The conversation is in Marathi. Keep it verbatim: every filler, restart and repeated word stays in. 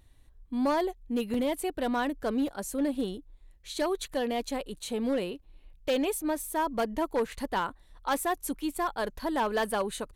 मल निघण्याचे प्रमाण कमी असूनही शौच करण्याच्या इच्छेमुळे टेनेस्मसचा बद्धकोष्ठता असा चुकीचा अर्थ लावला जाऊ शकतो.